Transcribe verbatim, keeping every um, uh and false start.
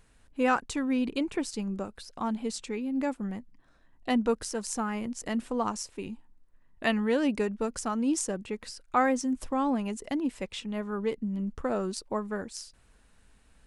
He ought to read interesting books on history and government, and books of science and philosophy. And really good books on these subjects are as enthralling as any fiction ever written in prose or verse.